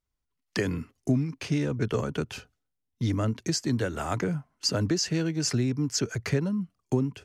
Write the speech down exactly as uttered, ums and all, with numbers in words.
Denn Umkehr bedeutet, jemand ist in der Lage, sein bisheriges Leben zu erkennen und